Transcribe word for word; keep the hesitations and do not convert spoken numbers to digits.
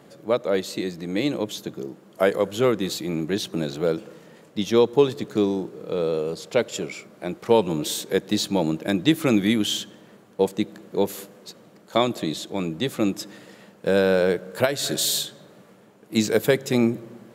What I see as the main obstacle, I observe this in Brisbane as well, the geopolitical uh, structure and problems at this moment, and different views of, the, of countries on different uh, crises is affecting